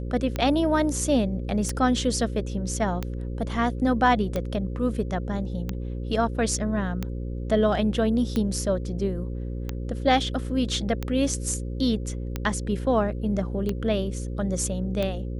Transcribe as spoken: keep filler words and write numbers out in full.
But if any one sin, and is conscious of it himself, but hath nobody that can prove it upon him, he offers a ram, the law enjoining him so to do, the flesh of which the priests eat, as before, in the holy place, on the same day.